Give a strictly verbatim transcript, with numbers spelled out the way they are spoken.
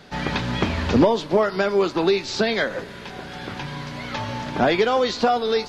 The most important member was the lead singer. Now, you can always tell the lead